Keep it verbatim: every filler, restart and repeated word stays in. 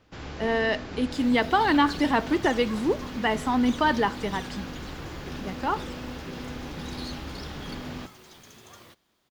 heu et qu'il n'y a pas un art thérapeute avec vous, bah, ça en est pas de l'art-thérapie. D'accord?